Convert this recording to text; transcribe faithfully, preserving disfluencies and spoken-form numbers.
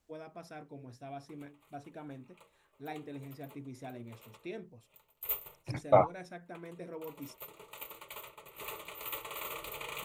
pueda pasar como está básicamente la inteligencia artificial en estos tiempos. Si se logra exactamente robotizar